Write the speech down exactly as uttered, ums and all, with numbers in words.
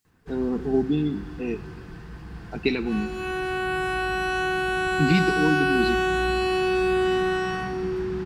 अ, hobby है अकेला घूमना। With old music.